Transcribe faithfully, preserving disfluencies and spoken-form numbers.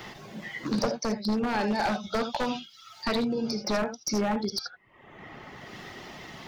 Dr Bizimana avuga ko hari n'indi draft yanditswe